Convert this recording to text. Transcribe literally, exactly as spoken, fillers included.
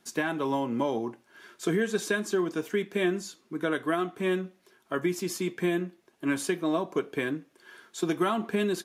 standalone mode. So here's a sensor with the three pins. We've got a ground pin, our V C C pin, and a signal output pin. So the ground pin is